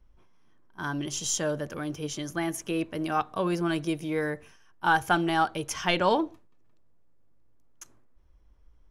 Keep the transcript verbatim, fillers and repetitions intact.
Um, and it should show that the orientation is landscape, and you always want to give your uh, thumbnail a title.